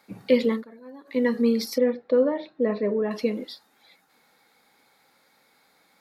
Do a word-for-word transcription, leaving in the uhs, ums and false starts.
Es la encargada en administrar todas las regulaciones.